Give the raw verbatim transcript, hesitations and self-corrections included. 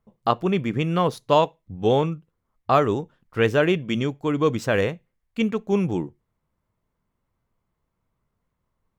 আপুনি বিভিন্ন stock, bond আৰু ট্ৰেজাৰীত বিনিয়োগ কৰিব বিচাৰে, কিন্তু কোনবোৰ?